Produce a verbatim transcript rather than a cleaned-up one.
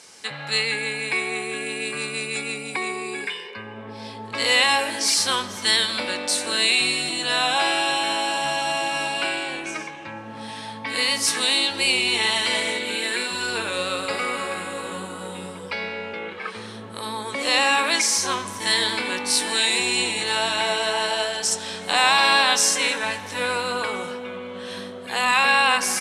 There is something between us, between me and you. Oh, there is something between us. I see right through. I